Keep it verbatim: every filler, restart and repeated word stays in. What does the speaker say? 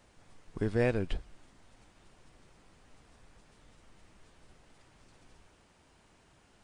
We've added